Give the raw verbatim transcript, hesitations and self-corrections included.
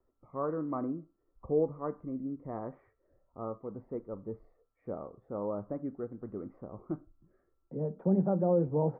hard-earned money, cold, hard Canadian cash uh, for the sake of this show. So uh, thank you, Griffin, for doing so. Yeah, twenty-five dollars well